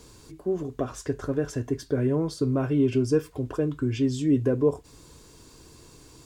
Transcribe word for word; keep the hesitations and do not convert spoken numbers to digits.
Découvre parce qu'à travers cette expérience, Marie et Joseph comprennent que Jésus est d'abord